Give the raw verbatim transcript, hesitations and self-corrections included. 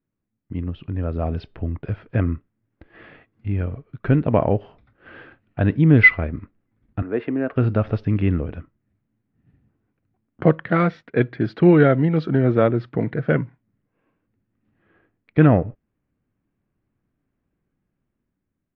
universalis punkt f m. Ihr könnt aber auch eine E-Mail schreiben. An welche E-Mail-Adresse darf das denn gehen, Leute? podcast at historia dash universalis punkt f m. Genau.